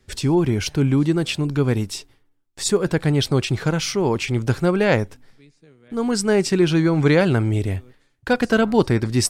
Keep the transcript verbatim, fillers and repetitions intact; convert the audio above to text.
в теории, что люди начнут говорить: «Все это, конечно, очень хорошо, очень вдохновляет, но мы, знаете ли, живем в реальном мире. Как это работает в действительности?»